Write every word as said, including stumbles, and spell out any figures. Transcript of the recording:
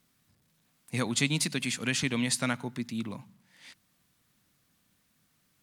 Jeho učedníci totiž odešli do města nakoupit jídlo.